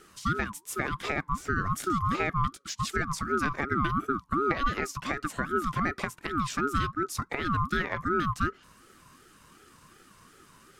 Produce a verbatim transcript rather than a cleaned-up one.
Jeweils zwei Karten für uns liegen haben mit Stichwort zu unseren Argumenten. Und meine erste Karte, Frau Hiesekammer, passt eigentlich schon sehr gut zu einem der Argumente.